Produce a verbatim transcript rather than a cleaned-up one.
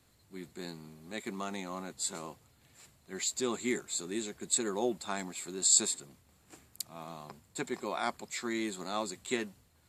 we've been making money on it, so they're still here. So these are considered old timers for this system. Um, typical apple trees when I was a kid,